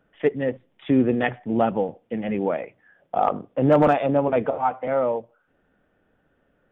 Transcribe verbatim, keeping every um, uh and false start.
fitness to the next level in any way. Um, and then when I and then when I got Aero,